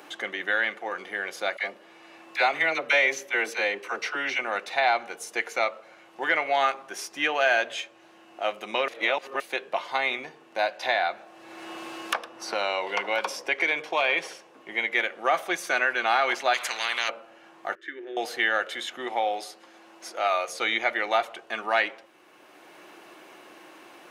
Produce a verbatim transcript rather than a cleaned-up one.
It's going to be very important here in a second. Down here on the base, there's a protrusion or a tab that sticks up. We're going to want the steel edge of the motor to fit behind that tab. So we're going to go ahead and stick it in place. You're going to get it roughly centered, and I always like to line up our two holes here, our two screw holes, uh, so you have your left and right